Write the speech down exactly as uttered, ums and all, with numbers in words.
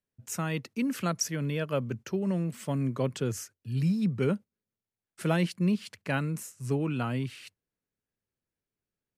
Zeit inflationärer Betonung von Gottes Liebe vielleicht nicht ganz so leicht